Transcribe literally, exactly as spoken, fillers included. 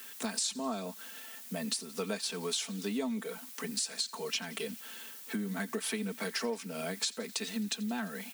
That smile meant that the letter was from the younger Princess Korchagin, whom Agrafena Petrovna expected him to marry.